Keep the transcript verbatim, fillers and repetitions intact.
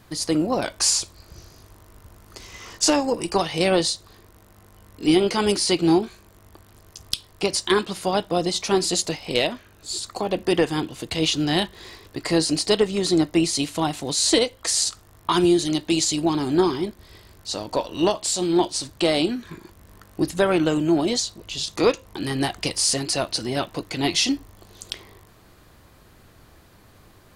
this thing works. So what we got here is the incoming signal gets amplified by this transistor here. It's quite a bit of amplification there, because instead of using a B C five forty-six, I'm using a B C one oh nine, so I've got lots and lots of gain with very low noise, which is good, and then that gets sent out to the output connection.